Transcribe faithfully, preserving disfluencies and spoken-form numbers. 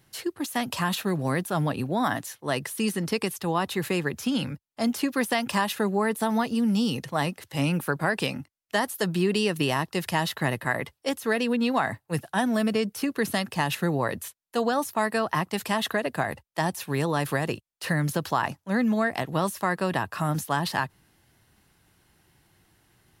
two percent cash rewards on what you want, like season tickets to watch your favorite team, and two percent cash rewards on what you need, like paying for parking. That's the beauty of the Active Cash credit card. It's ready when you are, with unlimited two percent cash rewards. The Wells Fargo Active Cash credit card. That's real life ready. Terms apply. Learn more at wellsfargo.com slash active.